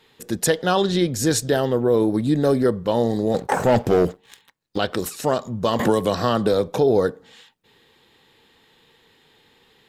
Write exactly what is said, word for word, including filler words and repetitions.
If the technology exists down the road where you know your bone won't crumple like a front bumper of a Honda Accord,